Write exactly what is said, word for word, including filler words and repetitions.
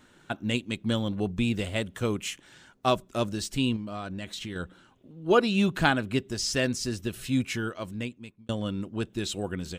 Nate McMillan will be the head coach of, of this team uh, next year. What do you kind of get the sense is the future of Nate McMillan with this organization?